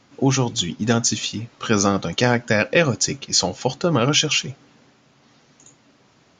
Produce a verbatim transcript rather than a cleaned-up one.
aujourd'hui identifiés, présentent un caractère érotique et sont fortement recherchés.